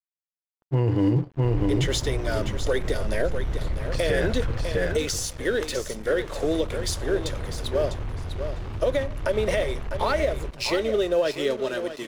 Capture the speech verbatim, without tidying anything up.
Mm-hmm, mm-hmm. Interesting, um, Interesting breakdown there. Breakdown there. And, yeah, and yeah. a spirit token, very cool looking spirit token as well. Okay, I mean, hey, I have genuinely no idea what I would do